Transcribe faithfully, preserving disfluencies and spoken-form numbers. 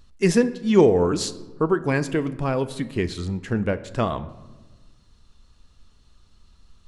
Isn't yours? Herbert glanced over the pile of suitcases and turned back to Tom.